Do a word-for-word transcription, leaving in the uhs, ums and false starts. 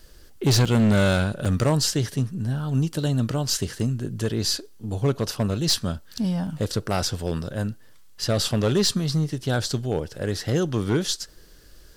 Is er een, uh, een brandstichting? Nou, niet alleen een brandstichting. D- er is behoorlijk wat vandalisme ja. heeft er plaatsgevonden. En zelfs vandalisme is niet het juiste woord. Er is heel bewust